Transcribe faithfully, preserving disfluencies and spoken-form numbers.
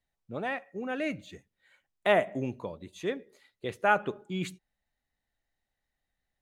Non è una legge, è un codice che è stato ist